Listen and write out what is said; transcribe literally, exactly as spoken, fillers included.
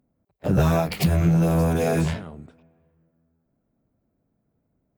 Locked and loaded.